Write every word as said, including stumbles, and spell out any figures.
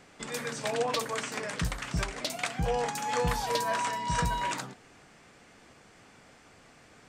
Limits for all of us here, so we, we all we all share that same sentiment.